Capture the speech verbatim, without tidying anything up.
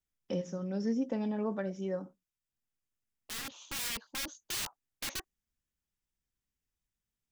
Eso, no sé si tengan algo parecido. Sí, justo